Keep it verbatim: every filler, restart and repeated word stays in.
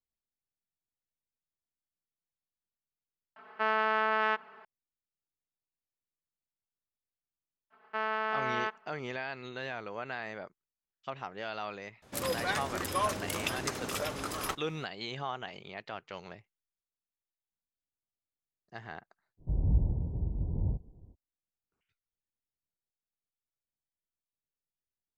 เอางี้เอางี้แล้วกันเราอยากรู้ว่านายแบบคำถามเดียวกับเราเลยนายชอบแบบแบบไหนมากที่สุดแบบรุ่นไหนยี่ห้อไหนอย่างเงี้ยเจาะจงเลยอ่ะฮะ